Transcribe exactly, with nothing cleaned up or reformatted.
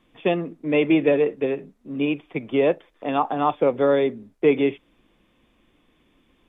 maybe that it, that it needs to get, and, and also a very big issue